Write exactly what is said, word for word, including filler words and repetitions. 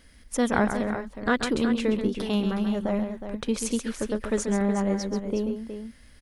Said Arthur, Arthur, Not to injure thee came I hither, but to seek for the prisoner that is with thee.